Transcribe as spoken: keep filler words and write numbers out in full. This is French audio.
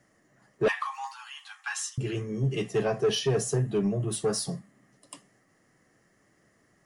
La commanderie de Passy-Grigny était rattachée à celle de Mont-de-Soissons.